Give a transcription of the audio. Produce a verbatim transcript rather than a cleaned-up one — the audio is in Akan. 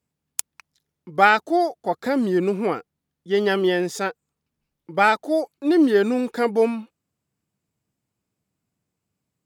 Baako kɔka mmienu ho a yenya mmiɛnsa. Baako ne mmienu nka bom.